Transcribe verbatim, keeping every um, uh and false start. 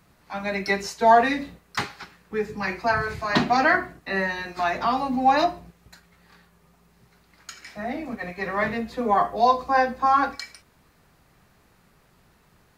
I'm going to get started with my clarified butter and my olive oil. Okay, we're going to get right into our all-clad pot.